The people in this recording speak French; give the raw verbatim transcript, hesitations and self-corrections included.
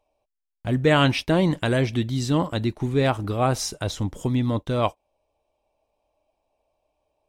Albert Einstein, à l'âge de dix ans, a découvert grâce à son premier mentor